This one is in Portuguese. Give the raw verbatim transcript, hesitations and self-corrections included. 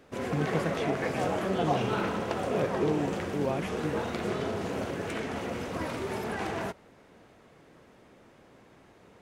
Muito cansativo. Eu, eu acho que...